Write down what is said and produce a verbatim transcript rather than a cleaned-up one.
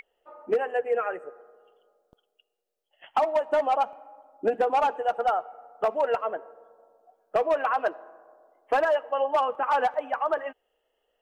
من الذي نعرفه. أول ثمرة من ثمرات الأخلاق قبول العمل، قبول العمل، فلا يقبل الله تعالى أي عمل